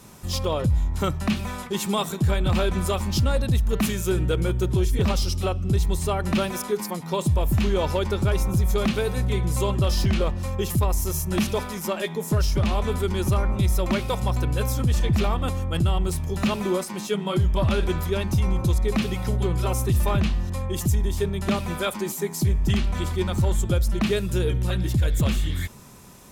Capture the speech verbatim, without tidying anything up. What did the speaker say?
Stahl. Ich mache keine halben Sachen, schneide dich präzise in der Mitte durch wie Haschischplatten. Ich muss sagen, deine Skills waren kostbar früher. Heute reichen sie für ein Battle gegen Sonderschüler. Ich fass es nicht, doch dieser Echo Fresh für Arme will mir sagen, ich sei wack, doch macht im Netz für mich Reklame. Mein Name ist Programm, du hörst mich immer überall. Bin wie ein Tinnitus, gib mir die Kugel und lass dich fallen. Ich zieh dich in den Garten, werf dich six feet deep. Ich geh nach Haus, du bleibst Legende im Peinlichkeitsarchiv.